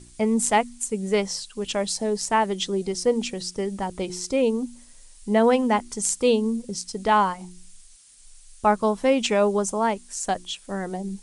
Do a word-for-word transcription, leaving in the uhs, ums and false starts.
Insects exist which are so savagely disinterested that they sting, knowing that to sting is to die. Barkilphedro was like such vermin.